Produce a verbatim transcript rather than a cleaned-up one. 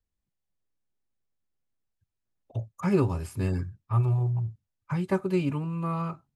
北海道はですね、あの、開拓でいろんな